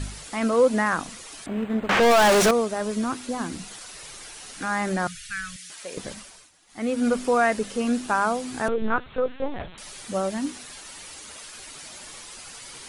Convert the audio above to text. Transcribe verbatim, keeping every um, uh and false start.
I am old now, and even before I was old I was not young. I am now foul in favor, and even before I became foul I was not so fair. Well then?